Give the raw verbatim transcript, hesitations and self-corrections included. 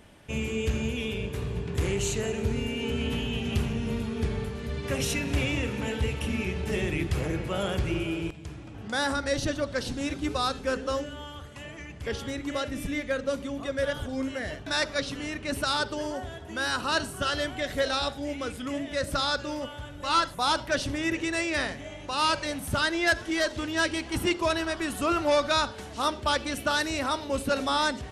कश्मीर में लिखी तेरी बर्बादी। मैं हमेशा जो कश्मीर की बात करता हूँ, कश्मीर की बात इसलिए करता हूँ क्योंकि मेरे खून में है। मैं कश्मीर के साथ हूँ, मैं हर जालिम के खिलाफ हूँ, मजलूम के साथ हूँ। बात बात कश्मीर की नहीं है, बात इंसानियत की है। दुनिया के किसी कोने में भी जुल्म होगा, हम पाकिस्तानी, हम मुसलमान